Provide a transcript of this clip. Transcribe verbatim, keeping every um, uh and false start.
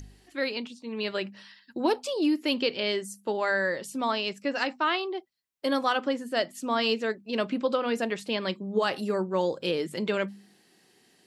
It's very interesting to me of like, what do you think it is for sommeliers? Because I find in a lot of places that sommeliers are, you know, people don't always understand like what your role is and don't